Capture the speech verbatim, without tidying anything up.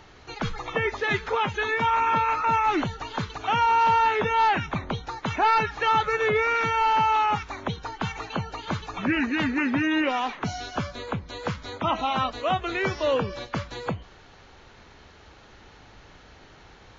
D C Quattro! Aiden! Hands up in the air! Yeah, yeah, yeah, yeah! Haha, unbelievable!